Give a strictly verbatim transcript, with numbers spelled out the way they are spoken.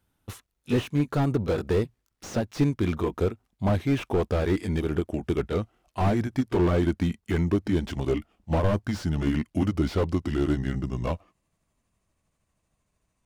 ലക്ഷ്മികാന്ത് ബെർദെ, സച്ചിൻ പിൽഗോക്കർ, മഹേഷ് കോത്താരെ എന്നിവരുടെ കൂട്ടുകെട്ട് ആയിരത്തി തൊള്ളായിരത്തി എൺപത്തിയഞ്ച് മുതൽ മറാത്തി സിനിമയിൽ ഒരു ദശാബ്ദത്തിലേറെ നീണ്ടുനിന്ന